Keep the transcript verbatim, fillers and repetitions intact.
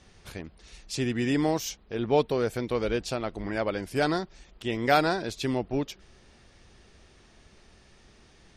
Si dividimos el voto de centro-derecha en la Comunidad Valenciana, quien gana es Ximo Puig